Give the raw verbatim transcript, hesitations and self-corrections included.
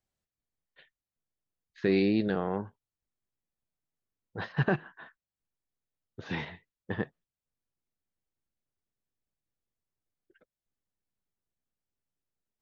Sí, no. Sí.